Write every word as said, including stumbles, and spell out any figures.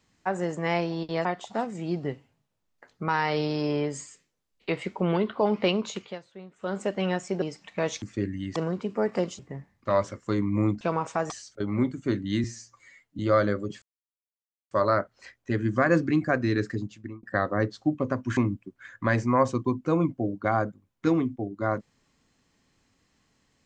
Às vezes, né? E é parte da vida. Mas eu fico muito contente que a sua infância tenha sido isso, porque eu acho que Feliz. é muito importante, né? Nossa, foi muito, Que é uma fase. foi muito feliz. E olha, eu vou te falar, teve várias brincadeiras que a gente brincava. Ai, desculpa tá puxando, mas nossa, eu tô tão empolgado, tão empolgado.